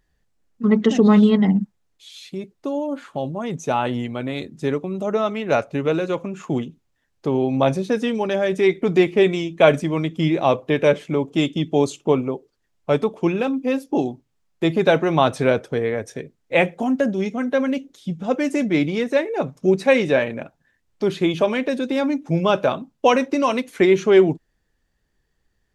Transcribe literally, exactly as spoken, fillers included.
অনেকটা হ্যাঁ, সময় নিয়ে নেয়। সে তো সময় যাই, মানে যেরকম ধরো আমি রাত্রিবেলা যখন শুই, তো মাঝে সাঝেই মনে হয় যে একটু দেখে নিই কার জীবনে কি আপডেট আসলো, কে কি পোস্ট করলো। হয়তো খুললাম ফেসবুক, দেখি তারপরে মাঝরাত হয়ে গেছে। এক ঘন্টা দুই ঘন্টা মানে কিভাবে যে বেরিয়ে যায় না, বোঝাই যায় না। তো সেই সময়টা যদি আমি ঘুমাতাম, পরের দিন অনেক ফ্রেশ হয়ে